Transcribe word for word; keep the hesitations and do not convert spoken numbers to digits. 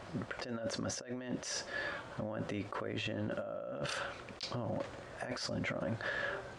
pretend that's my segment. I want the equation of, oh, excellent drawing.